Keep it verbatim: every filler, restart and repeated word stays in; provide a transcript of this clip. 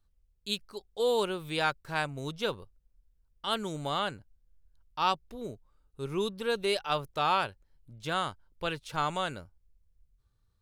इक होर व्याख्या मूजब, हनुमान आपूं रुद्र दे अवतार जां परछामां न।